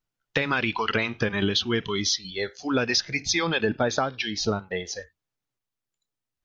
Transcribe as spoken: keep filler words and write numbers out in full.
Tema ricorrente nelle sue poesie fu la descrizione del paesaggio islandese.